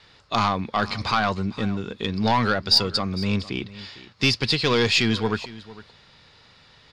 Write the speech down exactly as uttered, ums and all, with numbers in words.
um, are compiled in in, the, in longer episodes on the main feed. These particular issues were. Rec-